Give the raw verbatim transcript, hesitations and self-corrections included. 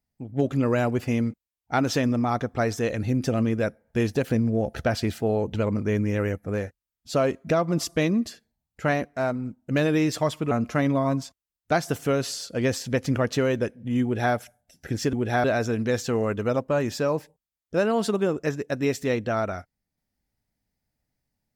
walking around with him, understanding the marketplace there, and him telling me that there's definitely more capacity for development there in the area for there. So government spend, tra- um, amenities, hospital and train lines, that's the first, I guess, vetting criteria that you would have to consider would have as an investor or a developer yourself. But then also look at, at the S D A data.